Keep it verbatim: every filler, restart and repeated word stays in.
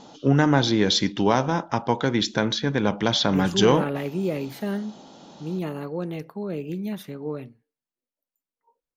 Una masia situada a poca distància de la plaça Major. Ez hura ala egia izan, mina dagoeneko egina zegoen.